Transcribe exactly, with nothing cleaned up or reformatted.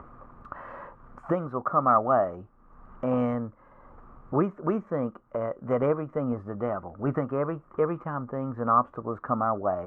things will come our way, and we we think uh, that everything is the devil. We think every every time things and obstacles come our way,